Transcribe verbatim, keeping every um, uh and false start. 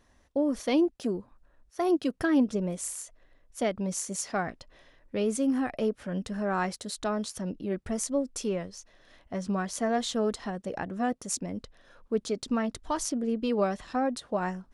Oh, thank you, thank you kindly, miss, said Missus Hurt, raising her apron to her eyes to staunch some irrepressible tears, as Marcella showed her the advertisement, which it might possibly be worth her while